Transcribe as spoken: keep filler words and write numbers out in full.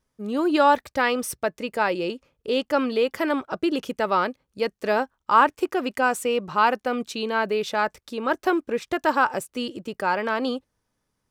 New York times पत्रिकायै एकं लेखनम् अपि लिखितवान्, यत्र आर्थिकविकासे भारतं चीनादेशात् किमर्थं पृष्ठतः अस्ति इति कारणानि